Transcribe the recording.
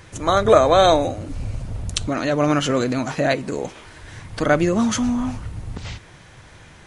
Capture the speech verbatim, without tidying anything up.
Me ha clavado. Bueno, ya por lo menos sé lo que tengo que hacer ahí todo, todo rápido. Vamos, vamos, vamos.